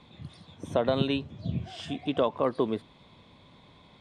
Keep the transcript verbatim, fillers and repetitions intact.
Suddenly, she, it occurred to Miss